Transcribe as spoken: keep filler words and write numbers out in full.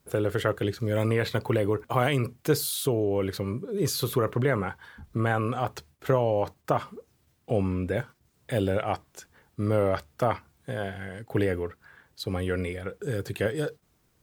eller försöka liksom göra ner sina kollegor har jag inte så, liksom, inte så stora problem med. Men att prata om det eller att möta eh, kollegor som man gör ner, eh, tycker jag, jag